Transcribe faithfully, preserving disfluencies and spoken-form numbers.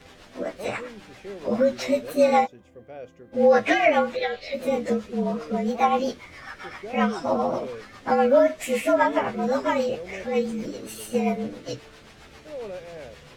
我这样，我会推荐，我个人比较推荐德国和意大利。然后，呃，如果只是玩法国的话，也可以先